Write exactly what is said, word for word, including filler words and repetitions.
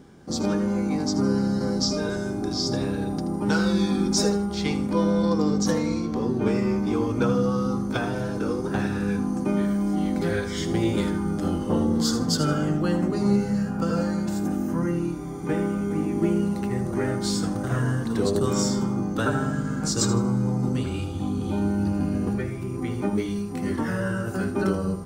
Players must understand, no touching ball or table with your non-paddle hand. If you catch me in the hole sometime when we're both free, maybe we can grab some paddles, battle me. Maybe we could have a dog.